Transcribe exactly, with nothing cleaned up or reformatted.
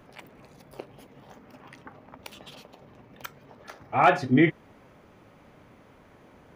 आज मीट